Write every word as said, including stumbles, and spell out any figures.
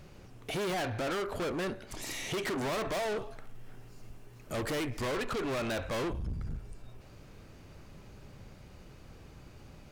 He had better equipment. He could run a boat. Okay, Brodie couldn't run that boat.